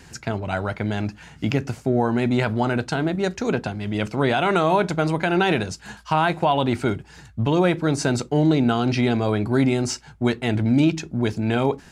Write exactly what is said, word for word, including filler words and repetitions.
It's kind of what I recommend. You get the four, maybe you have one at a time, maybe you have two at a time, maybe you have three. I don't know, it depends what kind of night it is. High quality food. Blue Apron sends only non G M O ingredients with, and meat with no